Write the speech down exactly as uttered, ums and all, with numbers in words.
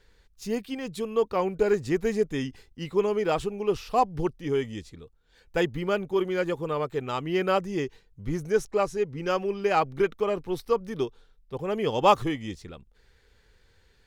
Check ইনের জন্য কাউন্টারে যেতে যেতেই ইকোনমির আসনগুলো সব ভর্তি হয়ে গিয়েছিল, তাই বিমানকর্মীরা যখন আমাকে নামিয়ে না দিয়ে বিজনেস ক্লাসে বিনামূল্যে আপগ্রেড করার প্রস্তাব দিল, তখন আমি অবাক হয়ে গিয়েছিলাম!